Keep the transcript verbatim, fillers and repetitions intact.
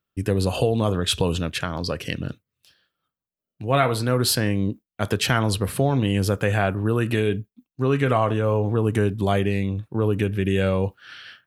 there was a whole nother explosion of channels that came in. What I was noticing at the channels before me is that they had really good, really good audio, really good lighting, really good video.